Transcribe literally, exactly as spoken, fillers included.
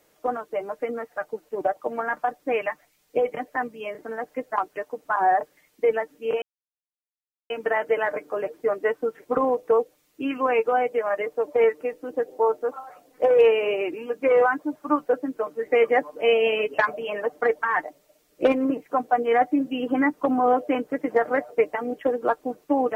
conocemos en nuestra cultura como la parcela, ellas también son las que están preocupadas de las siembras, de la recolección de sus frutos, y luego de llevar eso, ver que sus esposos eh, llevan sus frutos, entonces ellas eh, también los preparan. En mis compañeras indígenas como docentes, ellas respetan mucho la cultura.